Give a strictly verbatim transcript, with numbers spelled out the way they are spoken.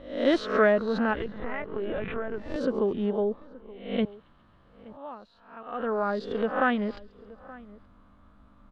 This dread was not exactly a dread of physical evil, and it was otherwise to define it.